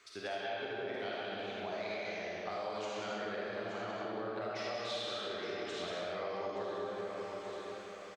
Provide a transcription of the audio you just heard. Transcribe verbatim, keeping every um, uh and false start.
So that I could have picked up anyway, and I always remember that when my uncle worked on trucks,